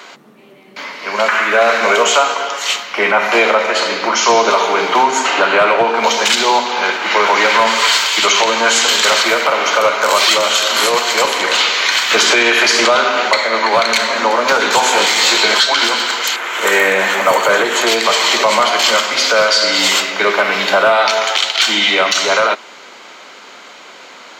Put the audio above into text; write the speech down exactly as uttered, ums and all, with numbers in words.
Una actividad novedosa que nace gracias al impulso de la juventud y al diálogo que hemos tenido en el equipo de gobierno y los jóvenes de la ciudad para buscar alternativas de ocio. Este festival va a tener lugar en Logroño del doce al diecisiete de julio. Eh, en La Gota de Leche participan más de cien artistas y creo que amenizará y ampliará la